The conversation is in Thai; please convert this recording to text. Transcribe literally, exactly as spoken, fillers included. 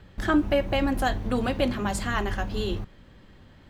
คำเป๊ะๆมันจะดูไม่เป็นธรรมชาตินะคะพี่